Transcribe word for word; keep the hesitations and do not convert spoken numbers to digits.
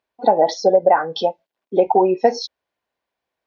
attraverso le branchie, le cui fessure